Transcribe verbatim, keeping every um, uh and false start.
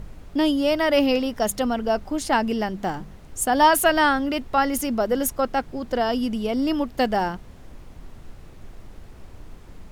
ನಾ ಏನರೇ ಹೇಳಿ ಕಸ್ಟಮರ್‌ಗ ಖುಷ್ ಆಗಿಲ್ಲಂತ ಸಲಾಸಲ ಅಂಗ್ಡಿದ್ ಪಾಲಿಸಿ ಬದಲಸ್ಕೋತ ಕೂತ್ರ ಇದ್ ಯಲ್ಲಿ ಮುಟ್ತದ.